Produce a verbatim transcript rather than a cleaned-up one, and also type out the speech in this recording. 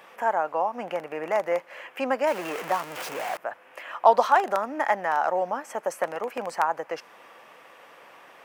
تراجع من جانب بلاده في مجال دعم كييف. أوضح أيضا أن روما ستستمر في مساعدة